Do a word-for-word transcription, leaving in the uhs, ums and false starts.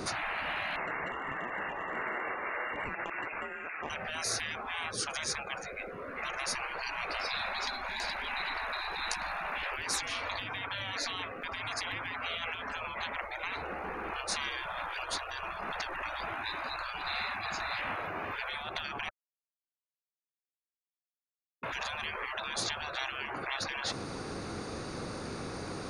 अभ्यास से मैं सजेशन कर देंगे निर्देशन करने की ऐसी विधि चलेगी कि ये लोग जो मौके पर मिले उनसे अनुसंधान पता पड़ेगा अभी वो तो अपने हेड कांस्टेबल